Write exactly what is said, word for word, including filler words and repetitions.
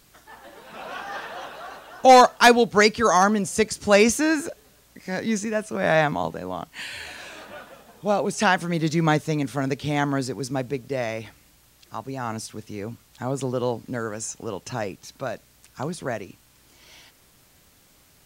Or I will break your arm in six places. You see, that's the way I am all day long. Well, it was time for me to do my thing in front of the cameras. It was my big day. I'll be honest with you. I was a little nervous, a little tight, but I was ready.